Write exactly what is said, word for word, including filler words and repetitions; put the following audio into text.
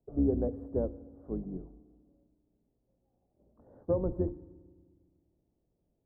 be a next step for you. Romans six